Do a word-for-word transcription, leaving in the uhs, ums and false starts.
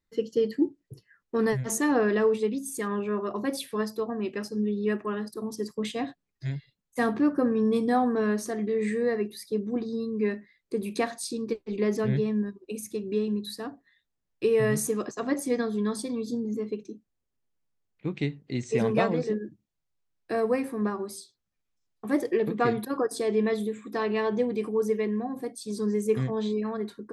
affecté et tout. On a mm. ça euh, là où j'habite, c'est un genre. En fait, il faut restaurant, mais personne ne y va pour le restaurant, c'est trop cher. Mm. C'est un peu comme une énorme euh, salle de jeu avec tout ce qui est bowling, euh, t'as du karting, t'as du laser mm. game, euh, escape game et tout ça. Et euh, mm. c'est en fait, c'est dans une ancienne usine désaffectée. Ok. Et c'est Ils un ont bar gardé aussi? le. Euh, ouais, ils font bar aussi. En fait, la plupart du Ok. temps, quand il y a des matchs de foot à regarder ou des gros événements, en fait, ils ont des Mm. écrans géants, des trucs